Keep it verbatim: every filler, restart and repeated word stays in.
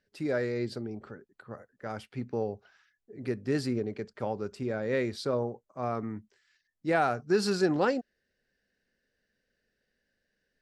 T I As, I mean, gosh, people get dizzy and it gets called a T I A. So, um, yeah, this is enlightening.